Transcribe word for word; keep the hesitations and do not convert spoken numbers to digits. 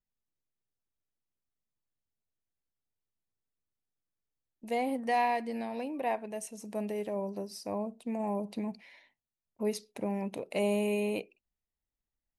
Verdade, não lembrava dessas bandeirolas. Ótimo, ótimo. Pois pronto. É,